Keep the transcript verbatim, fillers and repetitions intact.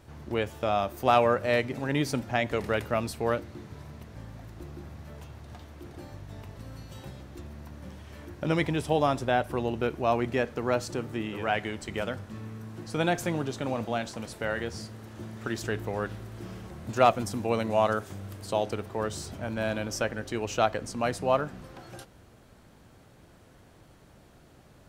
with uh, flour, egg. And we're going to use some panko breadcrumbs for it. And then we can just hold on to that for a little bit while we get the rest of the ragu together. So the next thing, we're just going to want to blanch some asparagus. Pretty straightforward. Drop in some boiling water, salted of course, and then in a second or two we'll shock it in some ice water.